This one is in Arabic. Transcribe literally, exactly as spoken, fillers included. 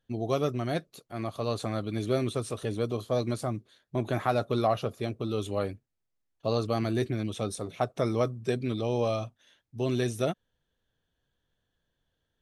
مجرد ما مات انا خلاص، انا بالنسبه لي المسلسل خلص. بقيت بتفرج مثلا ممكن حلقه كل عشر ايام، كل اسبوعين. خلاص بقى مليت من المسلسل. حتى الواد ابنه اللي هو بونليس ده،